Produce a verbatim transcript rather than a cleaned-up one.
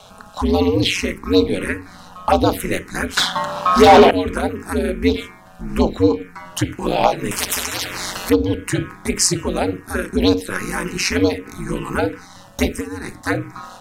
kullanılış şekline göre ada flapler yani oradan e, bir doku tüp haline getirilir ve bu tüp eksik olan e, üretra yani işeme yoluna eklenerekten